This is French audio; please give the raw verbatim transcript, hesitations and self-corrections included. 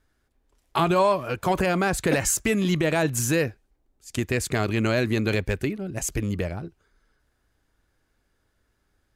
En dehors, euh, contrairement à ce que la spin libérale disait, ce qui était ce qu'André Noël vient de répéter, là, la spin libérale,